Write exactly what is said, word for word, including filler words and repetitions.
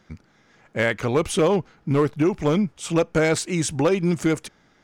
At Calypso, North Duplin slipped past East Bladen fifteen.